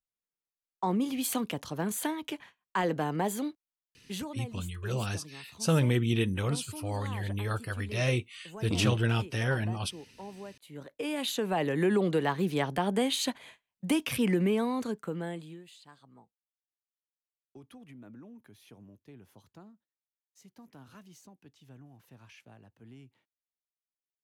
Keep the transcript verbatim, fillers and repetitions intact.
En mille huit cent quatre-vingt-cinq, Albin Mazon, people and you realize something maybe you didn't notice before when you're in New York every day, the children out there and en voiture et à cheval le long de la rivière d'Ardèche, décrit le méandre comme un lieu charmant. Autour du mamelon que surmontait le Fortin, s'étend un ravissant petit vallon en fer à cheval appelé